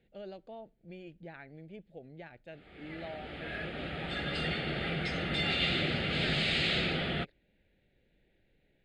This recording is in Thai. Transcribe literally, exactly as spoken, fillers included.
เออแล้วก็มีอีกอย่างหนึ่งที่ผมอยากจะลองไปใช้บริการ